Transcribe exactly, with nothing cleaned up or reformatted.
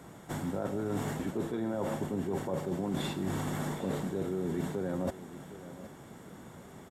Dar jucătorii mei au făcut un joc foarte bun și consider victoria noastră